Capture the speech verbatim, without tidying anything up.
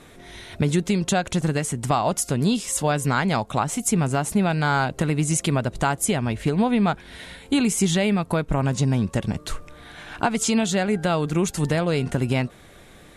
Međutim, čak četrdeset dva posto njih svoja znanja o klasicima zasniva na televizijskim adaptacijama i filmovima ili sižejima koje pronađe na internetu. A većina želi da u društvu deluje inteligentno.